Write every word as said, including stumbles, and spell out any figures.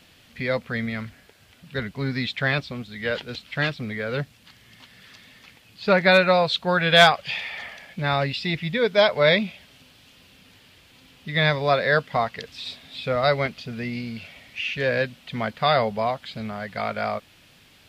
P L Premium. I've got to glue these transoms to get this transom together. So I got it all squirted out. Now you see, if you do it that way, you're going to have a lot of air pockets. So I went to the shed, to my tile box, and I got out